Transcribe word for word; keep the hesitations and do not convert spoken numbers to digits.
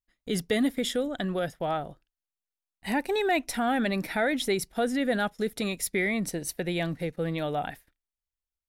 is beneficial and worthwhile. How can you make time and encourage these positive and uplifting experiences for the young people in your life?